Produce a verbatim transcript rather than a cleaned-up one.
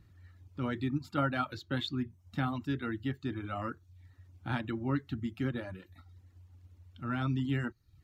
Though I didn't start out especially talented or gifted at art, I had to work to be good at it. Around the year